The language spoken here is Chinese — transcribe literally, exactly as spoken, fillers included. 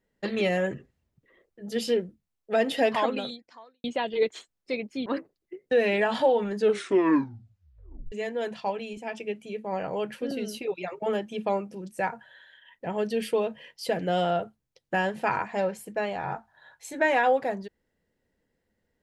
延绵，就是完全看逃不到。离逃离一下这个这个季节。对，然后我们就说时间段逃离一下这个地方，然后出去嗯去有阳光的地方度假，然后就说选的南法还有西班牙。西班牙我感觉